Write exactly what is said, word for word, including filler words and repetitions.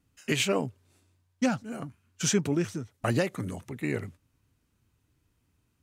Is zo. Ja, ja, zo simpel ligt het. Maar jij kunt nog parkeren.